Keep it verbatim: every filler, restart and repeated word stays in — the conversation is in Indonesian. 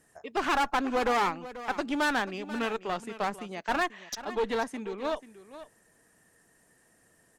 Itu harapan gue doang. Atau gimana nih menurut lo situasinya? Karena gue jelasin dulu.